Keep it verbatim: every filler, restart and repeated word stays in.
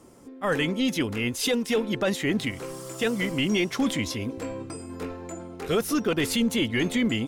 二零一九年乡郊一般选举将于明年初举行，合资格的新界原居民